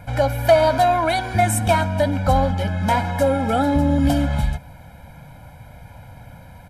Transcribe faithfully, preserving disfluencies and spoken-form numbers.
A feather in his cap and called it macaroni.